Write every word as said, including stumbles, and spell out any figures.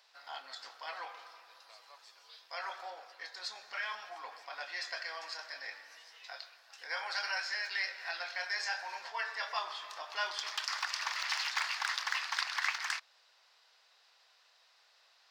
a nuestro párroco. Párroco, esto es un preámbulo para la fiesta que vamos a tener. Queremos agradecerle a la alcaldesa con un fuerte aplauso. aplauso.